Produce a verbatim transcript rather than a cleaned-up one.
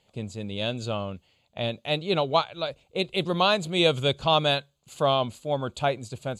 in the end zone. And, and you know, why, like, it, it reminds me of the comment from former Titans defensive